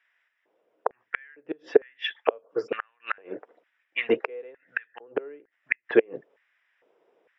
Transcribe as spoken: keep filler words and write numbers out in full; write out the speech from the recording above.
Compare the usage of snow line, indicating the boundary between